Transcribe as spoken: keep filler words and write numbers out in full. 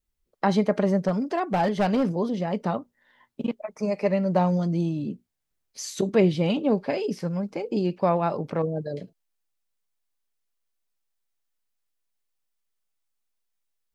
A gente apresentando um trabalho, já nervoso já e tal. E a tinha querendo dar uma de super gênio, o que é isso? Eu não entendi qual a- o problema dela.